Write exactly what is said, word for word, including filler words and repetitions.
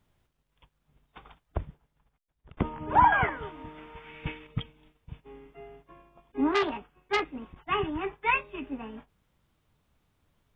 We had such an exciting adventure today.